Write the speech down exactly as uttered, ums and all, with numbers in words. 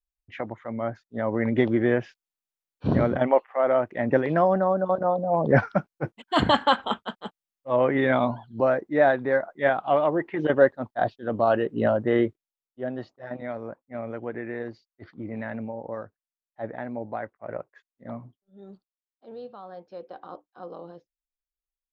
trouble from us. You know, we're going to give you this, you know, and more product. And they're like, no, no, no, no, no. Yeah. Oh, you know, but yeah, they're, yeah, our, our kids are very compassionate about it. You know, they, you understand, you know, you know, like what it is if you eat an animal or have animal byproducts, you know. Mhm. And we volunteered at the Al- Aloha